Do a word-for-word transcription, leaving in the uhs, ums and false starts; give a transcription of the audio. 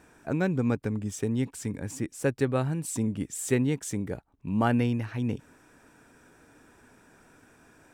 ꯑꯉꯟꯕ ꯃꯇꯝꯒꯤ ꯁꯦꯟꯌꯦꯛꯁꯤꯡ ꯑꯁꯤ ꯁꯇꯚꯥꯍꯟꯁꯤꯡꯒꯤ ꯁꯦꯟꯌꯦꯛꯁꯤꯡꯒ ꯃꯥꯟꯅꯩꯅ ꯍꯥꯏꯅꯩ꯫